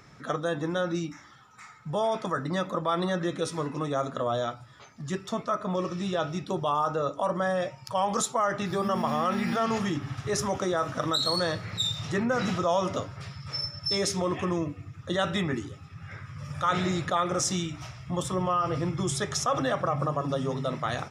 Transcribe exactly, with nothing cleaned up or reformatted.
करदा जिन्हां दी बहुत वड्डियां कुर्बानियां दे के इस मुल्क नूं याद करवाया। जिथों तक मुल्क की आज़ादी तो बाद, और मैं कांग्रेस पार्टी के उन्होंने महान लीडरां नूं भी इस मौके याद करना चाहुंदा है जिन्हां दी बदौलत इस मुल्क नूं आज़ादी मिली है। काली, कांग्रेसी, मुसलमान, हिंदू, सिख सब ने अपना अपना बनदा योगदान पाया।